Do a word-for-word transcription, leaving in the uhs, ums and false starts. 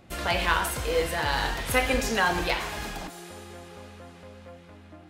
Playhouse is uh, second to none, yeah.